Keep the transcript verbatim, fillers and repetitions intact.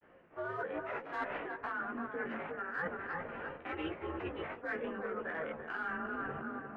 Anything you're just spreading a little bit. Um,